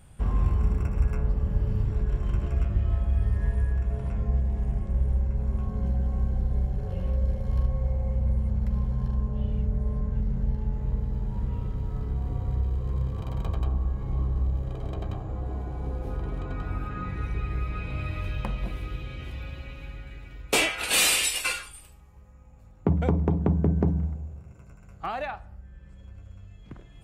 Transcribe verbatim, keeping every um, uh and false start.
ആരാ?